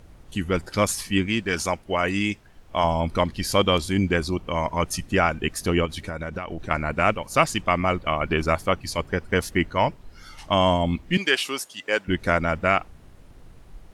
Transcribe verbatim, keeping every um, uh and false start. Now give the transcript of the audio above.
qui veulent transférer des employés euh, comme qui sont dans une des autres euh, entités à l'extérieur du Canada au Canada. Donc ça, c'est pas mal euh, des affaires qui sont très, très fréquentes. Euh, une des choses qui aide le Canada